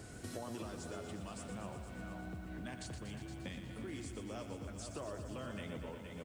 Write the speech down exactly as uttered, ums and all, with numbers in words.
Formulas that you must know. Next week, increase the level and start learning about